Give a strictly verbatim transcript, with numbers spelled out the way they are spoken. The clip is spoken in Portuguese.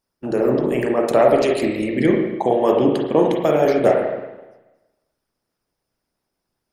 Andando em uma trava de equilíbrio com um adulto pronto para ajudar.